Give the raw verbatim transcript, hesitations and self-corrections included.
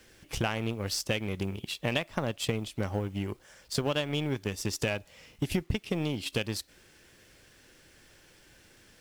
declining or stagnating niche. And that kind of changed my whole view. So what I mean with this is that if you pick a niche that is